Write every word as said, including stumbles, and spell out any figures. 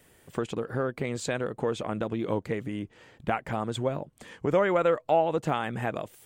First Alert Hurricane Center, of course, on W O K V dot com as well. With Ori weather all the time, have a